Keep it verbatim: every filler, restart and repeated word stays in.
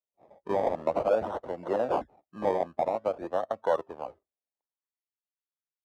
Les ambaixades estrangeres no van parar d'arribar a Còrdova.